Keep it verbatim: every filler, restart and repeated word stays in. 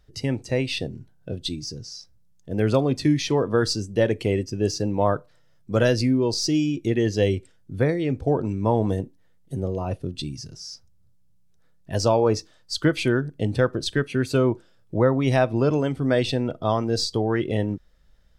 temptation of Jesus. And there's only two short verses dedicated to this in Mark, but as you will see, it is a very important moment in the life of Jesus. As always, Scripture interprets Scripture, so where we have little information on this story in